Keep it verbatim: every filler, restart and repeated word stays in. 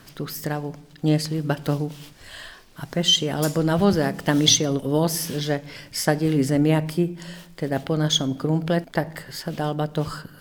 tú stravu niesli v batohu a peši, alebo na voze, ak tam išiel voz, že sadili zemiaky, teda po našom krumple, tak sa dal batoh